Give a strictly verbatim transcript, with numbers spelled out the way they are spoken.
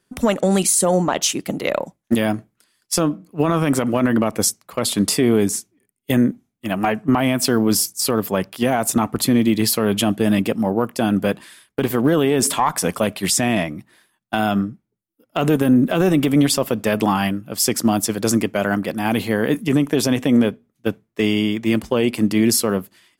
point, only so much you can do. Yeah. So one of the things I'm wondering about this question too is in, you know, my, my answer was sort of like, yeah, it's an opportunity to sort of jump in and get more work done. But, but if it really is toxic, like you're saying, um, other than, other than giving yourself a deadline of six months, if it doesn't get better, I'm getting out of here. Do you think there's anything that, that the, the employee can do to sort of